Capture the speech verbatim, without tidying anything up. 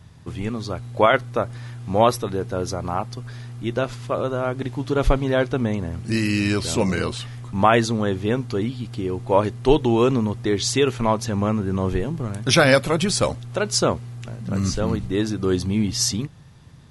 Vinos, a quarta mostra de artesanato e da, da agricultura familiar também, né? Isso então, mesmo. Mais um evento aí que, que ocorre todo ano no terceiro final de semana de novembro, né? Já é tradição. Tradição, né? Tradição uhum. e desde dois mil e cinco.